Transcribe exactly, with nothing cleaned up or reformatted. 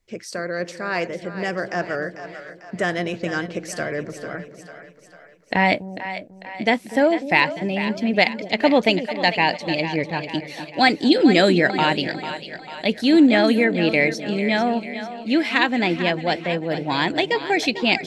Kickstarter a try that had never, ever done anything on Kickstarter before. That, that's so fascinating to me, but a couple of things stuck out to me as you're talking. One, you know your audience. Like, you know your readers. You know, you have an idea of what they would want. Like, of course, you can't